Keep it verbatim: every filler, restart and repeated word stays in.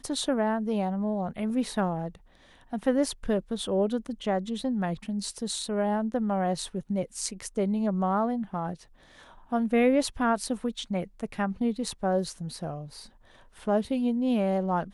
to surround the animal on every side, and for this purpose ordered the judges and matrons to surround the morass with nets extending a mile in height, on various parts of which net the company disposed themselves, floating in the air like